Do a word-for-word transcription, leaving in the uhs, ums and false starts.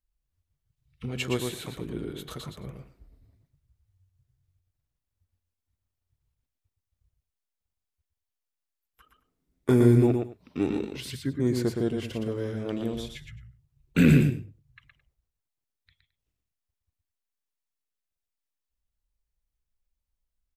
Ouais, tu vois, c'est sympa, euh, c'est très sympa. Euh, non, non, non, je sais plus comment il s'appelle, je t'enverrai un lien si tu veux.